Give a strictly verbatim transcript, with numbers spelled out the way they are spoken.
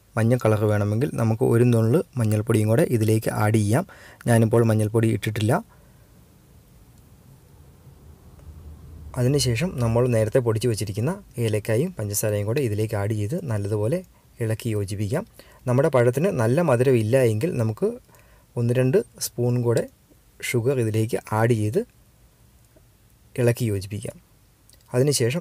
മഞ്ഞ കളർ വേണമെങ്കിൽ നമുക്ക് ഒരു നുള്ള് മഞ്ഞൾപ്പൊടിയും കൂടെ ഇതിലേക്ക് ആഡ് ചെയ്യാം. ഞാനിപ്പോൾ മഞ്ഞൾപ്പൊടി ഇട്ടിട്ടില്ല. അതിനുശേഷം നമ്മൾ നേരത്തെ പൊടിച്ച് വെച്ചിരിക്കുന്ന ഏലക്കായും പഞ്ചസാരയും കൂടെ ഇതിലേക്ക് ആഡ് ചെയ്ത് നല്ലതുപോലെ ഇളക്കി യോജിപ്പിക്കാം. നമ്മുടെ പഴത്തിന് നല്ല മധുരം ഇല്ല എങ്കിൽ നമുക്ക് ഒന്ന് രണ്ട് സ്പൂൺ കൂടെ ഷുഗർ ഇതിലേക്ക് ആഡ് ചെയ്ത് ഇളക്കി യോജിപ്പിക്കാം. അതിനുശേഷം